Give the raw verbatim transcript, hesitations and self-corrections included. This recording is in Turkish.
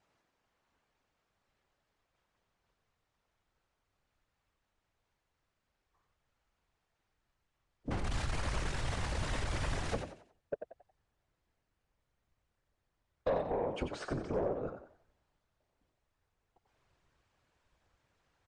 Çok sıkıntılı orada.